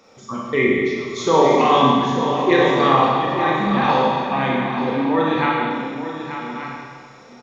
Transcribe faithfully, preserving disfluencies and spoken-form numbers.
front page. So, um, if uh, if I can help, I will be more than happy